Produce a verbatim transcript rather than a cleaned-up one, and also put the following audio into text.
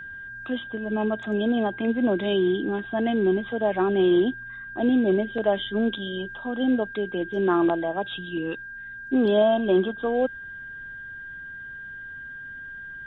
Christelle Mamatongini Natinzino Day, Masane Minnesota Rane, Ani Minnesota Shungi, Torin Lokte de Zinala Legachi. Nye Lengizo